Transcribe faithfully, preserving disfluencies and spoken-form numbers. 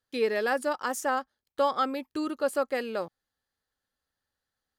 केरला जो आसा तो आमी टूर कसो केल्लो.